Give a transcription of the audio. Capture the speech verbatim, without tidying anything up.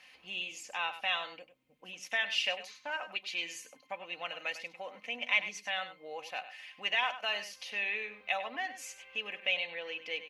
He's uh, found he's found shelter, which is probably one of the most important things, and he's found water. Without those two elements, he would have been in really deep